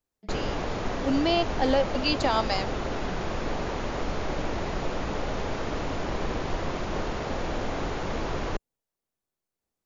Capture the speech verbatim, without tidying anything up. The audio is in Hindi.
जी, उनमें एक अलग ही चार्म है।